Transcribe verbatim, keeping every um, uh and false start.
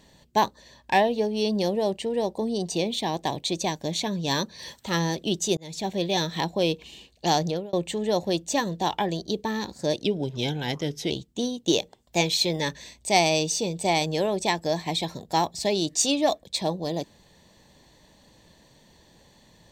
磅，而由于牛肉、猪肉供应减少，导致价格上扬。他预计呢，消费量还会，呃，牛肉、猪肉会降到二零一八和一五年来的最低点。但是呢，在现在牛肉价格还是很高，所以鸡肉成为了